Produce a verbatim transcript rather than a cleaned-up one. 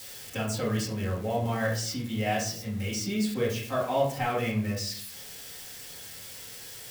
done so recently are Walmart, C V S, and Macy's, which are all touting this